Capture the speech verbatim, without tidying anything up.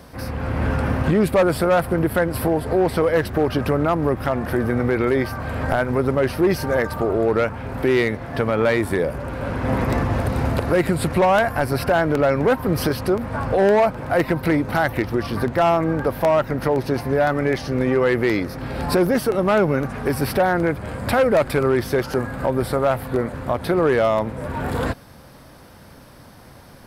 Used by the South African Defence Force, also exported to a number of countries in the Middle East, and with the most recent export order being to Malaysia. They can supply it as a standalone weapon system or a complete package, which is the gun, the fire control system, the ammunition, the U A Vs. So this at the moment is the standard towed artillery system of the South African artillery arm.